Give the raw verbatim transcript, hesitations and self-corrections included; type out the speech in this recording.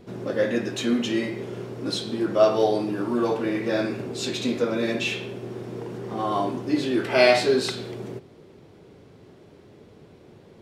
Like I did the two G. This would be your bevel and your root opening again, sixteenth of an inch. Um, these are your passes.